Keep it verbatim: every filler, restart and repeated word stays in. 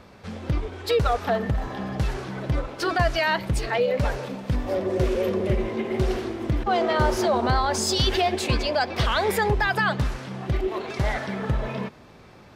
聚宝盆，祝大家财源满溢。这位呢是我们哦西天取经的唐僧大藏。